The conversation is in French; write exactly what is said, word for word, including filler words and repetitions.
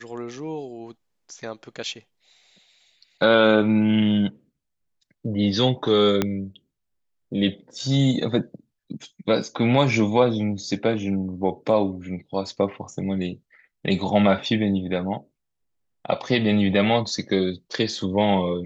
jour le jour ou c'est un peu caché? Euh, Disons que les petits, en fait, parce que moi je vois, je ne sais pas, je ne vois pas ou je ne croise pas forcément les les grands mafieux, bien évidemment. Après, bien évidemment, c'est que très souvent, euh,